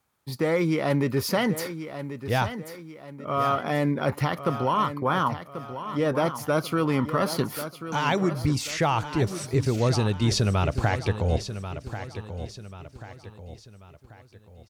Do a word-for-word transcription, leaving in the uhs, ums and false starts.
Day he and the descent and the descent yeah. uh, and attack the block. Uh, wow. The block. Yeah, that's that's really impressive. Yeah, that's, that's really I impressive. would be shocked if if it wasn't a decent amount of practical. Decent amount of practical. Decent amount of practical. Decent amount of practical.